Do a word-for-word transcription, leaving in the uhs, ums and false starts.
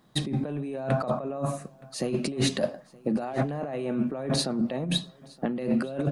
people, we are couple of cyclists, a gardener I employed sometimes, and a girl